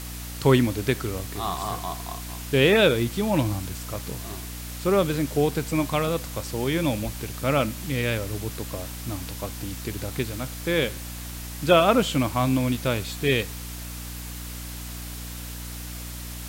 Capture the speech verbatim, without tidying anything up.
問いも出てくるわけですよ。ああああで エーアイ は生き物なんですかと、うん、それは別に鋼鉄の体とかそういうのを持ってるから エーアイ はロボットかなんとかって言ってるだけじゃなくて、じゃあある種の反応に対して